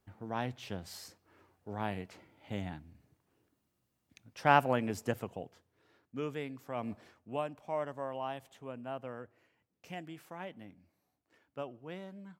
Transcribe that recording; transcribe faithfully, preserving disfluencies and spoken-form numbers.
righteous right hand. Traveling is difficult. Moving from one part of our life to another can be frightening. But when